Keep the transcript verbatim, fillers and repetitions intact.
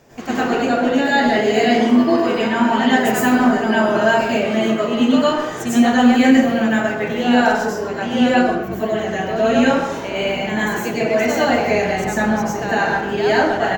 Esta política pública la lidera el INCU, porque no, no la pensamos desde un abordaje médico-clínico, sino también desde una perspectiva socioeducativa con foco en el territorio. Eh, nada, así que por eso es que realizamos esta actividad para